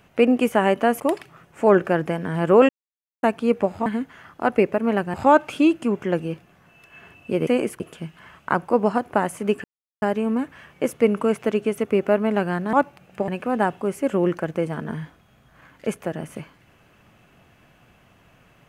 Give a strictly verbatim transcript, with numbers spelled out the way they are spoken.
Pin की सहायता से फोल्ड कर देना है, रोल ताकि ये बहुत है और पेपर में लगा बहुत ही क्यूट लगे। ये देखिए आपको बहुत पास से दिखा रही हूँ मैं। इस पिन को इस तरीके से पेपर में लगाना और पहनने के बाद आपको इसे रोल करते जाना है इस तरह से।